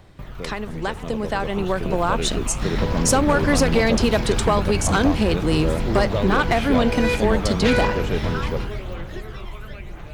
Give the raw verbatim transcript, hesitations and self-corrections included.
kind of left them without any workable options. Some workers are guaranteed up to twelve weeks unpaid leave, but not everyone can afford to do that.